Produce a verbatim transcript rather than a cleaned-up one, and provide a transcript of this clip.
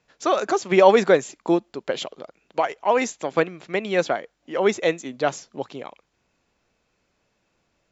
So cause we always go and see, go to pet shops what, but always for many years right, it always ends in just walking out.